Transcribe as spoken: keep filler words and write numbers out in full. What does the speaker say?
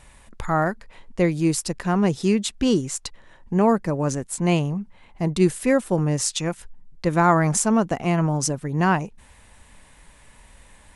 park there used to come a huge beast, Norka was its name, and do fearful mischief, devouring some of the animals every night.